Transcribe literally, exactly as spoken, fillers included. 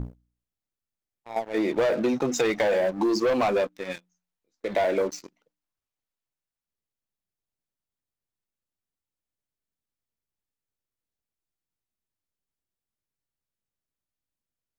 हाँ भाई, ब- बिल्कुल सही कहा यार, गूजबम आ जाते हैं उसके डायलॉग्स।